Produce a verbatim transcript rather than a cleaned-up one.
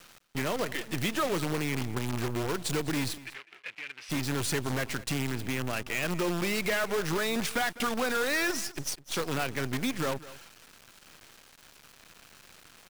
You know, like, Vidro wasn't winning any range awards. Nobody's, at the end of the season, their sabermetric team is being like, and the league average range factor winner is? It's certainly not going to be Vidro.